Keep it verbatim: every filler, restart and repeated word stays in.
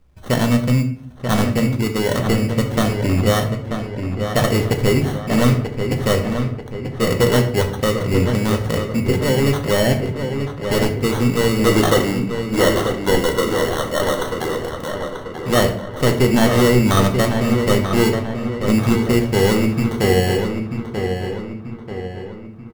Jonathan, Jonathan, you're the agent that can't do that. That is the case, you know, he said, so a bit like yesterday, you know, he did always there, but it doesn't really, right, so I did not really manifest in the cycle, in G C four, in G C four,